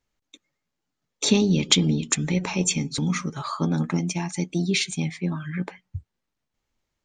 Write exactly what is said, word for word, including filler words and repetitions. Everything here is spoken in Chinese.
田野之谜准备派遣总署的核能专家在第一时间飞往日本。